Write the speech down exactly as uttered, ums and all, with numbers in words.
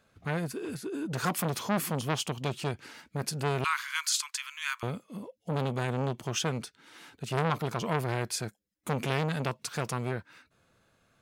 Maar het, het, de grap van het Groeifonds was toch dat je met de lage rentestand die we nu hebben, om en nabij de nul procent, dat je heel makkelijk als overheid kunt lenen. En dat geldt dan weer